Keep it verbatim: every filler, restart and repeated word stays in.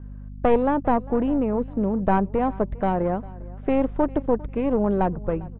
ਪਹਿਲਾਂ ਤਾਂ ਕੁੜੀ ਨੇ ਉਸ ਨੂੰ ਡਾਂਟਿਆ ਫਟਕਾਰਿਆ, ਫੇਰ ਫੁੱਟ ਫੁੱਟ ਕੇ ਰੋਣ ਲੱਗ ਪਈ।